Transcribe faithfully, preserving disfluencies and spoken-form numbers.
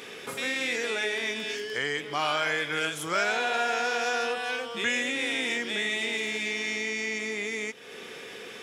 feeling, it might as well be me.